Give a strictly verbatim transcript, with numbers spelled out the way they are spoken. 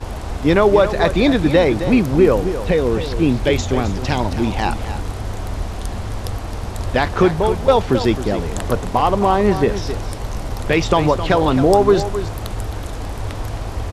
You know what? At the end of the day, we will tailor a scheme based around the talent we have. That could bode well for Zeke Elliott, but the bottom line is this. Based on what Kellen Moore was